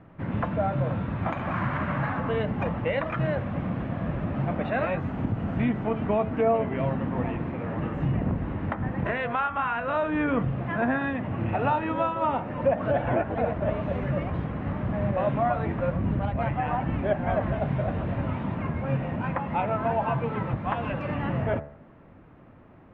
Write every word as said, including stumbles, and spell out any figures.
¿Esto es hotel o qué es? ¿Campechana? It's seafood cocktail. We all remember what he ate for their orders. Hey mama, I love you! I love you mama! Bob Marley. I don't know what happened with my father.